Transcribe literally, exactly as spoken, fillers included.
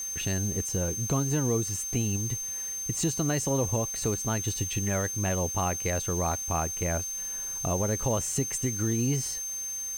version. It's a Guns N' Roses themed. It's just a nice little hook, so it's not just a generic metal podcast or rock podcast. Uh, what I call a six degrees.